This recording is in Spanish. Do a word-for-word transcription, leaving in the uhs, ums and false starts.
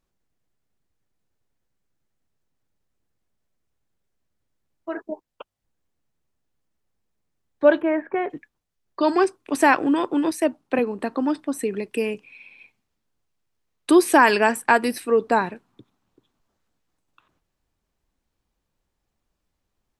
Porque, porque es que, ¿cómo es? O sea, uno, uno se pregunta cómo es posible que tú salgas a disfrutar